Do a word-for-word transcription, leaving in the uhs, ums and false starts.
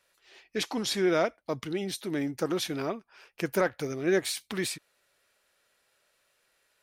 És considerat el primer instrument internacional que tracta de manera explícita